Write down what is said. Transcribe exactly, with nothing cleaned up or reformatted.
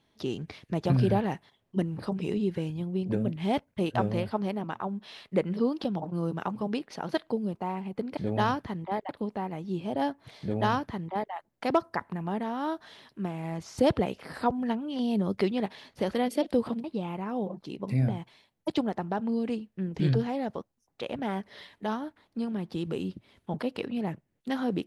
chuyện, mà trong khi Ừm. đó là mình không hiểu gì về nhân viên của Đúng, mình hết, thì ông đúng thể rồi. không thể nào mà ông định hướng cho một người mà ông không biết sở thích của người ta hay tính cách Đúng rồi, đó, thành ra cách của ta là gì hết á. đúng rồi. Đó, thành ra là cái bất cập nằm ở đó, mà sếp lại không lắng nghe nữa, kiểu như là thật ra sếp tôi không quá già đâu, chị Thế vẫn à? là nói chung là tầm ba mươi đi, ừ, thì tôi Ừm. thấy là vẫn trẻ mà. Đó, nhưng mà chị bị một cái kiểu như là nó hơi bị